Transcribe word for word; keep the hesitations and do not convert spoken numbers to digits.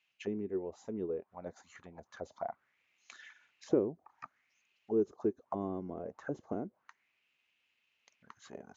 JMeter will simulate when executing a test plan. So let's click on my test plan. Let's say that's